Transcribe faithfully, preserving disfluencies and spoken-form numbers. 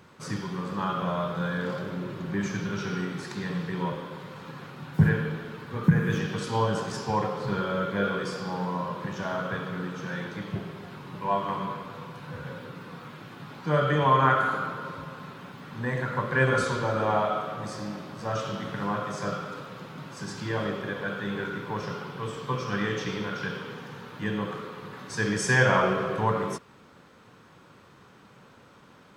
Sigurno zna da, da je u bivšoj državi skijanje bilo pre, pretežito slovenski sport. Gledali smo Križaja Petrovića i ekipu. Uglavnom, to je bilo onak nekakva predrasuda da, mislim, zašto bi Hrvati sad se skijali, trebate igrati košarku. To su točno riječi inače jednog servisera u tvornici.